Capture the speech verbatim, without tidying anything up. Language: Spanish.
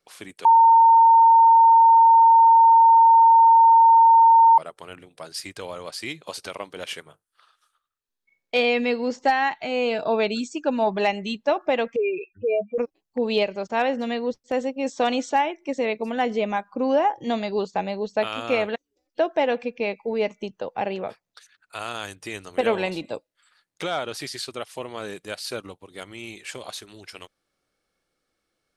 frito para ponerle un pancito o algo así, o se te rompe la yema. Eh, me gusta eh, Oberisi como blandito, pero que quede por cubierto, ¿sabes? No me gusta ese que es Sunny Side, que se ve como la yema cruda. No me gusta. Me gusta que quede Ah, blandito, pero que quede cubiertito arriba, ah, entiendo, mirá pero vos. blandito. Claro, sí, sí, es otra forma de, de hacerlo, porque a mí, yo hace mucho no